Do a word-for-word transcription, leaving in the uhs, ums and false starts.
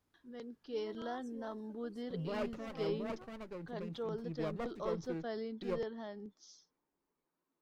When Kerala Nambudir is gained control, the temple also fell into their hands.